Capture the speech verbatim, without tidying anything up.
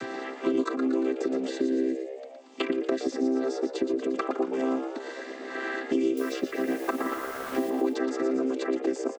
이 감동의 뜻없이 길을 다시 생각해서 지금 좀 가보면 이 실패를 하고 원장 세상 너무 잘 됐어.